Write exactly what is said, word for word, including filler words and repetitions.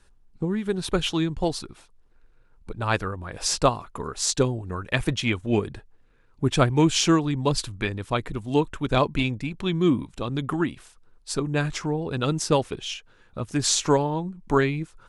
nor even especially impulsive. But neither am I a stock or a stone or an effigy of wood, which I most surely must have been if I could have looked without being deeply moved on the grief, so natural and unselfish, of this strong, brave,